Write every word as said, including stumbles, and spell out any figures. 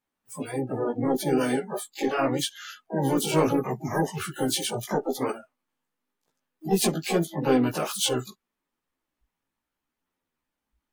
voorheen bijvoorbeeld multilayer of keramisch, om ervoor te zorgen dat ook hogere frequenties ontkoppeld worden. Niet zo bekend probleem met de achtenzeventig.